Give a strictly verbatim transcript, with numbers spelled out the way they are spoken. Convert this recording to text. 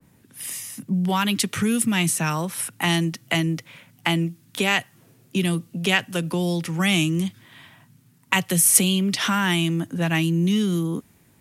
f- wanting to prove myself and and and get, you know, get the gold ring at the same time that I knew